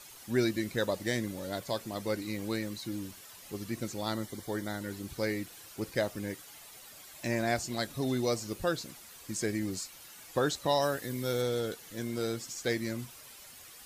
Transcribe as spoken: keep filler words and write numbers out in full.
really didn't care about the game anymore. And I talked to my buddy Ian Williams, who was a defensive lineman for the forty-niners and played with Kaepernick, and asked him like who he was as a person. He said he was first car in the in the stadium,